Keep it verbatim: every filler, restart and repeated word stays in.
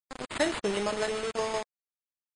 sensu, nie ma dla niego